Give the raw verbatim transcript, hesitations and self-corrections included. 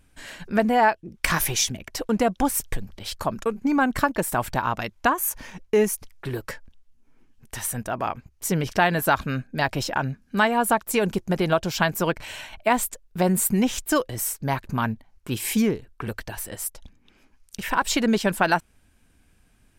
Wenn der Kaffee schmeckt und der Bus pünktlich kommt und niemand krank ist auf der Arbeit, das ist Glück. Das sind aber ziemlich kleine Sachen, merke ich an. Naja, sagt sie und gibt mir den Lottoschein zurück. Erst wenn es nicht so ist, merkt man, wie viel Glück das ist. Ich verabschiede mich und verlasse